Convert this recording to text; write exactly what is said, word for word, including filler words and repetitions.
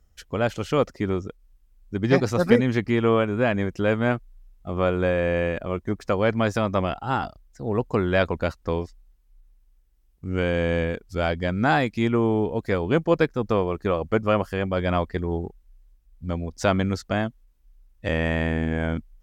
שקולה שלושות, כאילו זה, זה בדיוק השחקנים שכאילו, אני יודע, אני מתלהב מהם, אבל, אבל כאילו כשאתה רואה את מייס יונן, אתה אומר, אה, הוא לא קולע כל כך טוב, וההגנה היא כאילו, אוקיי, הוא רים פרוטקטור טוב, אבל כאילו הרבה דברים אחרים בהגנה, הוא כאילו ממוצע מינוס בהם,